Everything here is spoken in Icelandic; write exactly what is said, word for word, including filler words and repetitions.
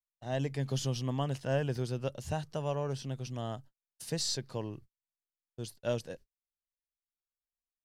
það er líka einhver svo svona mannlegt eðli, þú veist, þetta, þetta var orðið svona eitthvað svona physical, þú veist, eða, þú veist,